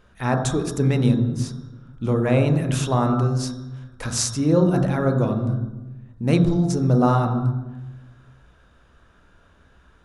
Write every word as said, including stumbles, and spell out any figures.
Add to its dominions Lorraine and Flanders, Castile and Aragon, Naples and Milan,